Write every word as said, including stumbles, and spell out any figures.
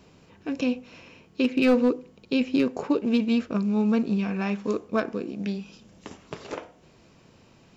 Okay, if you would, if you could relive a moment in your life, would, what would it be?